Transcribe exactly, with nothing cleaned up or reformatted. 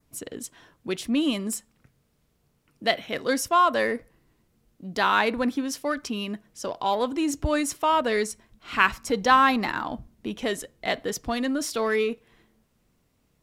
which means that Hitler's father died when he was fourteen, so all of these boys' fathers have to die now, because at this point in the story,